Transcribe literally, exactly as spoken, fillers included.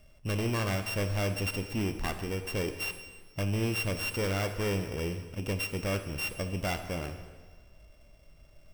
Many monarchs have had just a few popular traits, and these have stood out brilliantly against the darkness of the background.